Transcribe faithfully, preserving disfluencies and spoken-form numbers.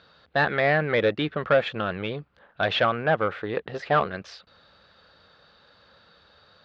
That man made a deep impression on me. I shall never forget his countenance.